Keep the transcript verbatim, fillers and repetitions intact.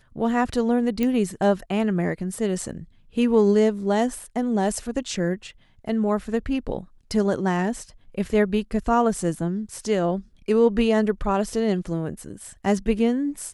will have to learn the duties of an American citizen. He will live less and less for the church and more for the people, till at last, if there be Catholicism still, it will be under Protestant influences, as begins